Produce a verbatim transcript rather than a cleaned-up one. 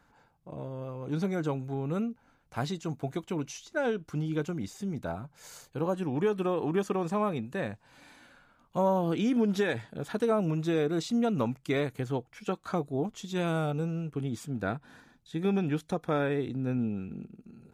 어, 윤석열 정부는 다시 좀 본격적으로 추진할 분위기가 좀 있습니다. 여러 가지로 우려들어, 우려스러운 상황인데 어, 이 문제, 사대강 문제를 십 년 넘게 계속 추적하고 취재하는 분이 있습니다. 지금은 뉴스타파에 있는